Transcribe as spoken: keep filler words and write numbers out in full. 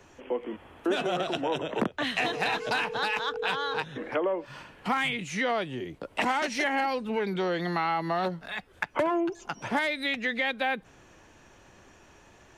Fucking motherfucker. Hello? Hi, Georgie. How's your health been doing, Mama? Who? Hey, did you get that